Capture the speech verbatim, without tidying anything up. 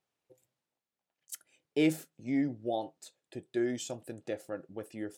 if you want to do something different with your